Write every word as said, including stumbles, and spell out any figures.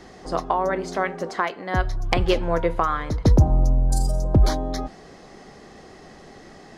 So already starting to tighten up and get more defined.